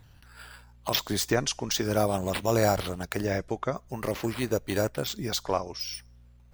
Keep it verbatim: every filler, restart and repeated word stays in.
Els cristians consideraven les Balears en aquella època un refugi de pirates i esclaus.